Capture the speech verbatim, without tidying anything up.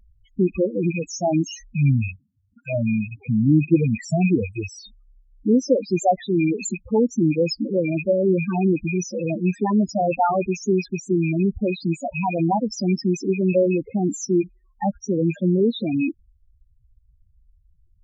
people in this sense. Mm. Um, can you give an example of this? Research is actually supporting this uh, very highly because uh, inflammatory bowel disease, we see many patients that have a lot of symptoms even though you can't see active inflammation.